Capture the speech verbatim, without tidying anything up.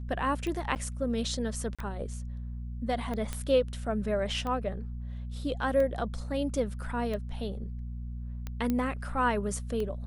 But after the exclamation of surprise that had escaped from Vereshchagin, he uttered a plaintive cry of pain, and that cry was fatal.